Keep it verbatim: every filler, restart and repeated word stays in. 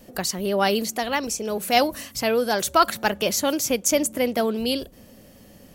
que seguiu a Instagram, i si no ho feu, sereu dels pocs, perquè són set-cents trenta-un mil